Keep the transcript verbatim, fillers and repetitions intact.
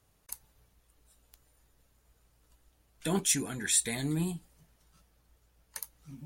Don't you understand me?